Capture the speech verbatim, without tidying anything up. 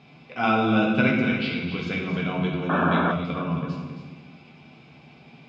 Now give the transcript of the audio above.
al tre tre cinque sei nove nove due nove quattro nove.